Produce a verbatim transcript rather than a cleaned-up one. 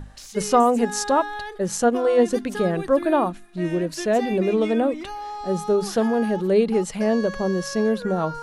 The song had stopped as suddenly as it began, broken off, you would have said, in the middle of a note, as though someone had laid his hand upon the singer's mouth.